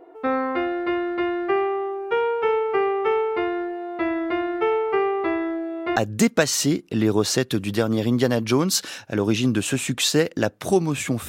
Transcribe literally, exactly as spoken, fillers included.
a dépassé les recettes du dernier Indiana Jones. À l'origine de ce succès, la promotion